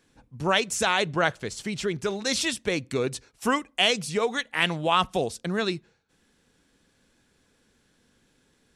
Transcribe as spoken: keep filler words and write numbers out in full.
Bright Side Breakfast, featuring delicious baked goods, fruit, eggs, yogurt, and waffles. And really,